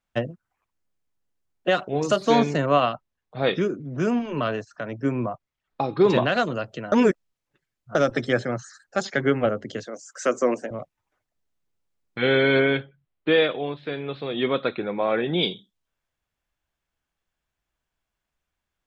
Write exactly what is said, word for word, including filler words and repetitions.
え、いや、温草津温泉泉、は、はい。ぐ、群馬ですかね、群馬。あ、群じゃあ、馬。長野だっけな。群馬だった気がします。確か群馬だった気がします。草津温泉は。へえ。で、温泉のその湯畑の周りに、